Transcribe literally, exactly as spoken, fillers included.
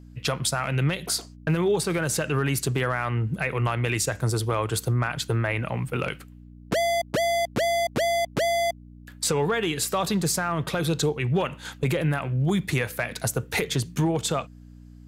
it jumps out in the mix. And then we're also going to set the release to be around eight or nine milliseconds as well, just to match the main envelope. So already it's starting to sound closer to what we want. We're getting that whoopy effect as the pitch is brought up.